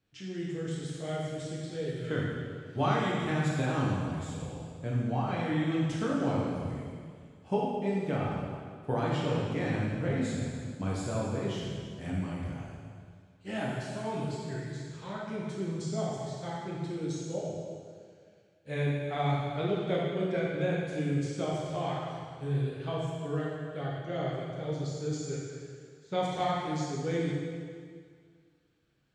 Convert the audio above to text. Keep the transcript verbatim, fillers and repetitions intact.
Would you read verses five through six a? Sure. Why are you cast down, my soul? And why are you in turmoil with me? Hope in God, for I shall again praise him, my salvation and my God. Yeah, he's following this here. He's talking to himself. He's talking to his soul. And uh, I looked up what that meant to self-talk in health direct dot gov. It tells us this, that self-talk is the way